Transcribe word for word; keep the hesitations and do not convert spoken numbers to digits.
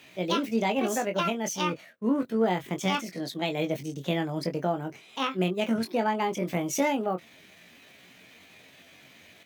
Alene ja, fordi der ikke er nogen, der vil gå ja, hen og sige, ja. uh, du er fantastisk, ja. og som regel er det der, fordi de kender nogen, så det går nok. Ja. Men jeg kan huske, at jeg var engang til en fanisering, hvor